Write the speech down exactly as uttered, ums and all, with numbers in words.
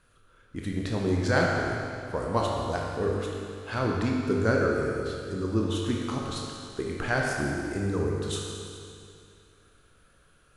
If you can tell me exactly, for I must know that first, how deep the gutter is in the little street opposite that you pass through in going to school.